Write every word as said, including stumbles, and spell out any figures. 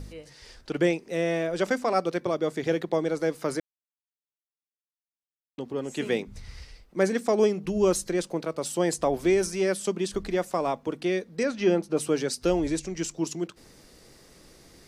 É. Tudo bem. É, já foi falado até pelo Abel Ferreira que o Palmeiras deve fazer no ano Sim. que vem. Mas ele falou em duas, três contratações, talvez, e é sobre isso que eu queria falar, porque desde antes da sua gestão existe um discurso muito